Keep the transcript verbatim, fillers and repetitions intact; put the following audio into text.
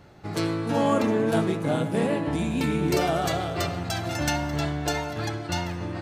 por la mitad del día.